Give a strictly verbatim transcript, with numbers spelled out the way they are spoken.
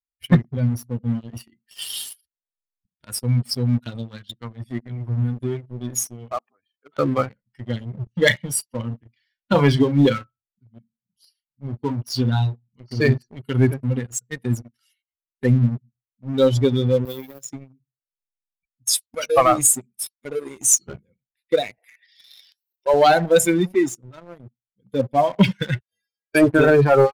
Prefiro pegar no Sporting ao Benfica. Ah, sou uma pessoa um bocado alérgica ao Benfica, não vou mentir, por isso Ah, pois. Eu também. que ganho, que ganho o Sporting. Talvez jogou melhor. No ponto geral, acredito, Sim. acredito que mereça. E tens, tem o melhor jogador da liga, assim, disparadíssimo, disparadíssimo. Crack. Para o ano vai ser difícil, não é? Até pau. Tem que arranjar